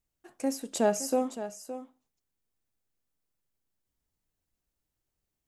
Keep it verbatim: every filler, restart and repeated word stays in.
Che è Che è successo? successo?